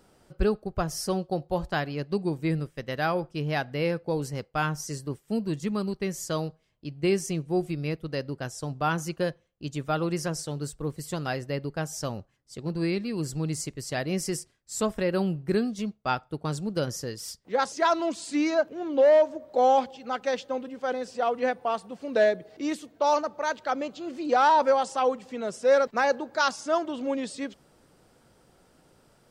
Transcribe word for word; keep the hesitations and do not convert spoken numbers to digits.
Preocupação com portaria do governo federal que readequa os repasses do Fundo de Manutenção e Desenvolvimento da Educação Básica e de Valorização dos Profissionais da Educação. Segundo ele, os municípios cearenses sofrerão um grande impacto com as mudanças. Já se anuncia um novo corte na questão do diferencial de repasse do Fundeb. Isso torna praticamente inviável a saúde financeira na educação dos municípios.